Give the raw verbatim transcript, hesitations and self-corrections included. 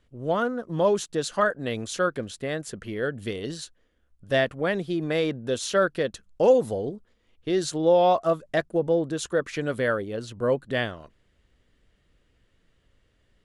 One most disheartening circumstance appeared, viz., that when he made the circuit oval, his law of equable description of areas broke down.